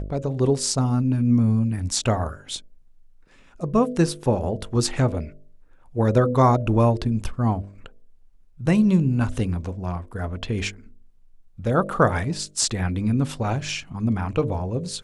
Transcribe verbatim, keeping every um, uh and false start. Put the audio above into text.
by the little sun and moon and stars. Above this vault was heaven, where their God dwelt enthroned. They knew nothing of the law of gravitation. Their Christ, standing in the flesh on the Mount of Olives,